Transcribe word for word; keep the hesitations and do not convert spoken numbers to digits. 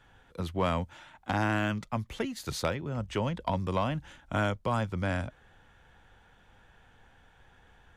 as well. And I'm pleased to say we are joined on the line uh, by the Mayor